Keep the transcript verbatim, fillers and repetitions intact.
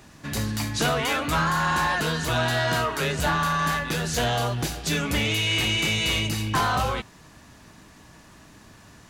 So you might as well resign yourself to me. Oh.